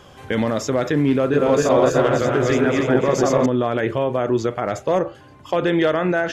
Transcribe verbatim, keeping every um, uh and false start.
به مناسبت میلاد با سال‌سرزده زینب کبری سلام الله علیها و روز پرستار، خادمیاران در